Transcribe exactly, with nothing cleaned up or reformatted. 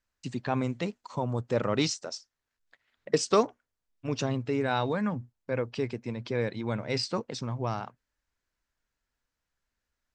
específicamente como terroristas. Esto, mucha gente dirá, bueno, pero ¿qué, qué tiene que ver? Y bueno, esto es una jugada